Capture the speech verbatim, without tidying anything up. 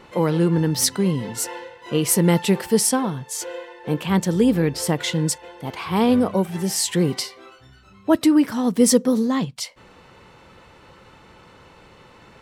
or aluminum screens, asymmetric facades, and cantilevered sections that hang over the street. What do we call visible light?